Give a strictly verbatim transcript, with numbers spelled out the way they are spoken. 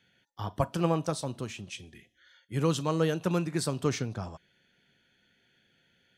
ఆ పట్టణం అంతా సంతోషించింది. ఈరోజు మనలో ఎంతమందికి సంతోషం కావాలి?